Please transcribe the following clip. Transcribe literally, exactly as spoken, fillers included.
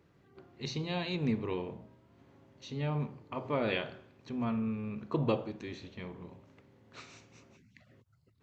Isinya ini bro, isinya apa ya? Cuman kebab itu isinya bro.